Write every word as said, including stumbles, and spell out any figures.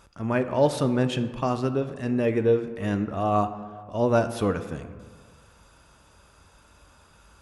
I might also mention positive and negative and uh, all that sort of thing.